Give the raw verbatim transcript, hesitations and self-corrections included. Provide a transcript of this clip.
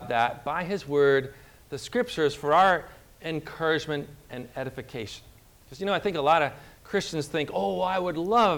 that by his word, the scriptures, for our encouragement and edification. Because, you know, I think a lot of Christians think, oh, I would love